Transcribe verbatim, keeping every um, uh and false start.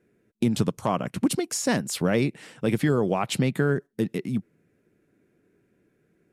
into the product, which makes sense, right? Like if you're a watchmaker, it, it, you